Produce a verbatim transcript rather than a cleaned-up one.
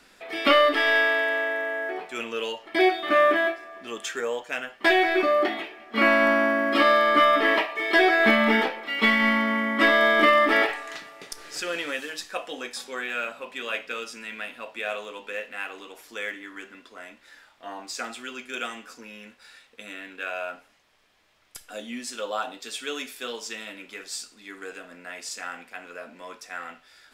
Doing a little, little trill kind of. So anyway, there's a couple licks for you. I hope you like those, and they might help you out a little bit and add a little flair to your rhythm playing. Um, sounds really good on clean, and uh, I use it a lot, and it just really fills in and gives your rhythm a nice sound, kind of that Motown